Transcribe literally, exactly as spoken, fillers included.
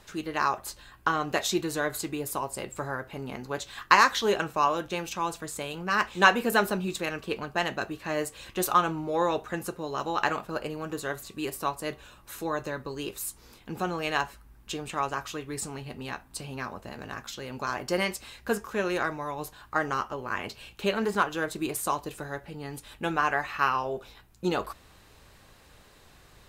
tweeted out um, that she deserves to be assaulted for her opinions, which I actually unfollowed James Charles for saying that. Not because I'm some huge fan of Kaitlin Bennett, but because just on a moral principle level, I don't feel like anyone deserves to be assaulted for their beliefs. And funnily enough, James Charles actually recently hit me up to hang out with him, and actually I'm glad I didn't, because clearly our morals are not aligned. Kaitlin does not deserve to be assaulted for her opinions, no matter how, you know,